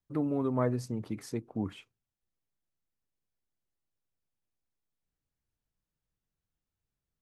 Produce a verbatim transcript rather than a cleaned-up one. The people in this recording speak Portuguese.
do mundo mais assim, o que que você curte?